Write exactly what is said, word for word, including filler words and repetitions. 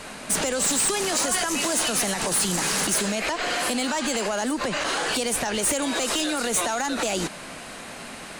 Pero sus sueños están puestos en la cocina y su meta en el Valle de Guadalupe. Quiere establecer un pequeño restaurante ahí.